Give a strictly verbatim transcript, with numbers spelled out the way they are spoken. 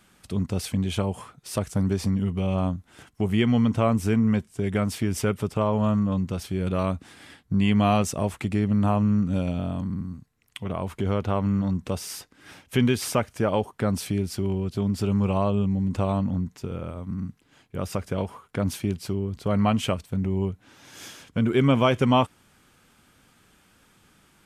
Und das finde ich auch, sagt ein bisschen über, wo wir momentan sind mit ganz viel Selbstvertrauen und dass wir da niemals aufgegeben haben ähm, oder aufgehört haben. Und das, finde ich, sagt ja auch ganz viel zu, zu unserer Moral momentan und ähm, ja, sagt ja auch ganz viel zu, zu einer Mannschaft, wenn du, wenn du immer weitermachst.